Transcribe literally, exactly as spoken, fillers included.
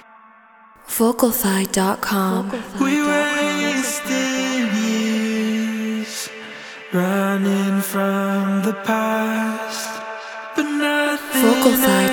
Vocalfy dot com. We wasted years running from the past, but nothing. Vocalfy.